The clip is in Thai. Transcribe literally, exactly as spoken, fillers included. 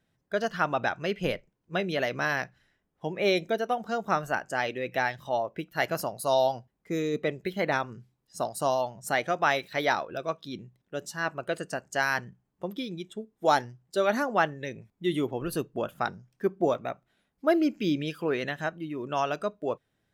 ก็จะทำมาแบบไม่เผ็ดไม่มีอะไรมากผมเองก็จะต้องเพิ่มความสะใจโดยการขอพริกไทยก็สองซองคือเป็นพริกไทยดำสองซองใส่เข้าไปเขย่าแล้วก็กินรสชาติมันก็จะจัดจ้านผมกินอย่างนี้ทุกวันจนกระทั่งวันหนึ่งอยู่ๆผมรู้สึกปวดฟันคือปวดแบบไม่มีปี่มีขลุ่ยนะครับอยู่ๆนอนแล้วก็ปวด